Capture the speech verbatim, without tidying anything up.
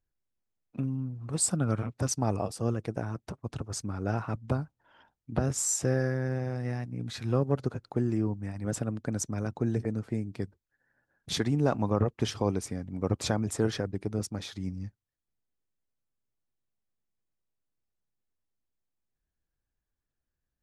أمم، بص انا جربت اسمع الأصالة كده، قعدت فترة بسمع لها حبة. بس آه، يعني مش اللي هو برضو كانت كل يوم، يعني مثلا ممكن اسمع لها كل فين وفين كده. شيرين لا، ما جربتش خالص، يعني ما جربتش اعمل سيرش قبل كده واسمع شيرين يعني.